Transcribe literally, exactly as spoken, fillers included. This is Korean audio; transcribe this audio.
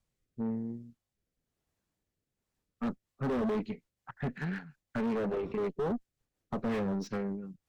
음, 아, 하루가 네 개. 하루가 네 개이고, 바다의 원상은